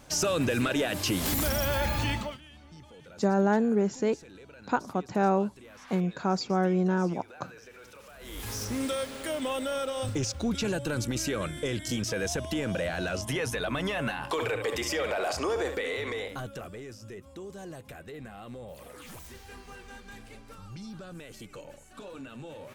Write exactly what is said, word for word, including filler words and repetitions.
Son del Mariachi. Jalan Resik, Park Hotel, and Casuarina Walk. Escucha la transmisión el quince de septiembre a las diez de la mañana, con repetición a las nueve pe eme a través de toda la cadena Amor. ¡Viva México! Con amor.